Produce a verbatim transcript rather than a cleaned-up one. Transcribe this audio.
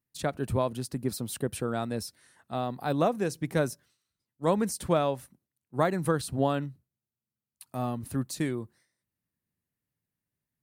chapter twelve, just to give some scripture around this. Um, I love this because Romans twelve, right in verse one um, through two,